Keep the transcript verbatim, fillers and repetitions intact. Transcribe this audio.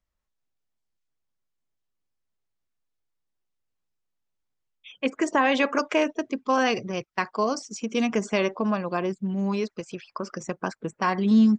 Es que, ¿sabes? Yo creo que este tipo de, de tacos sí tiene que ser como en lugares muy específicos, que sepas que está limpio